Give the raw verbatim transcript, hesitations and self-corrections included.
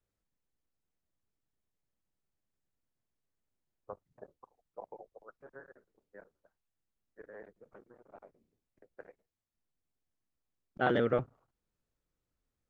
Dale, bro.